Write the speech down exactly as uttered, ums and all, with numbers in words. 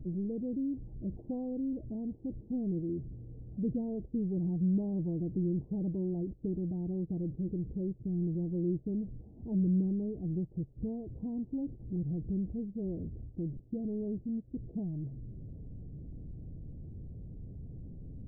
of liberty, equality, and fraternity. The galaxy would have marveled at the incredible lightsaber battles that had taken place during the Revolution, and the memory of this historic conflict would have been preserved for generations to come.